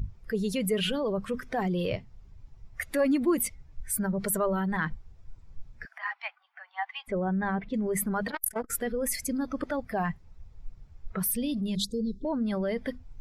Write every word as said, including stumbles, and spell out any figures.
ее держала вокруг талии. «Кто-нибудь!» — снова позвала она. Когда опять никто не ответил, она откинулась на матрас и уставилась в темноту потолка. Последнее, что она помнила, это